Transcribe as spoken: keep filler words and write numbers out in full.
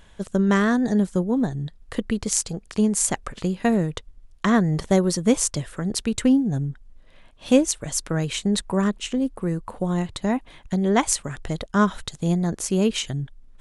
of the man and of the woman could be distinctly and separately heard, and there was this difference between them. His respirations gradually grew quieter and less rapid after the enunciation.